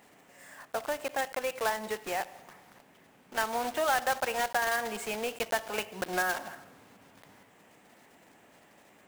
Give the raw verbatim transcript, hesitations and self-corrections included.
Oke, kita klik lanjut ya. Nah, muncul ada peringatan di sini, kita klik benar.